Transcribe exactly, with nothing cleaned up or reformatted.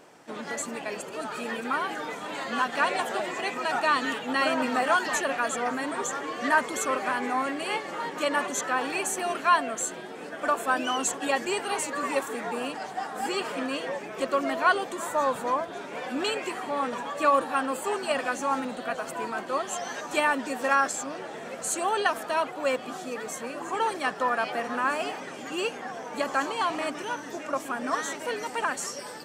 Το συνδικαλιστικό κίνημα να κάνει αυτό που πρέπει να κάνει, να ενημερώνει τους εργαζόμενους, να τους οργανώνει και να τους καλεί σε οργάνωση. Προφανώς η αντίδραση του διευθυντή δείχνει και τον μεγάλο του φόβο μην τυχόν και οργανωθούν οι εργαζόμενοι του καταστήματος και αντιδράσουν σε όλα αυτά που η επιχείρηση χρόνια τώρα περνάει ή για τα νέα μέτρα που προφανώς θέλει να περάσει.